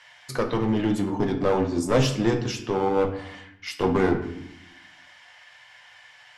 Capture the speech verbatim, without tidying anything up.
с которыми люди выходят на улицу. Значит ли это, что чтобы